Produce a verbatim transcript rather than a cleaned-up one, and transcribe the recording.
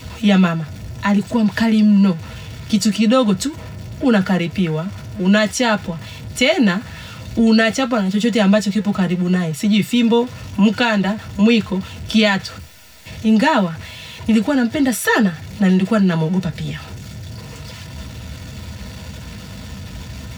ya mama. Alikuwa mkali mno. Kitu kidogo tu unakaripiwa, unachapwa. Tena unachapwa na chochote ambacho kipo karibu naye. Sijui fimbo, mkanda, mwiko, kiatu. Ingawa nilikuwa nampenda sana na nilikuwa ninamuogopa pia.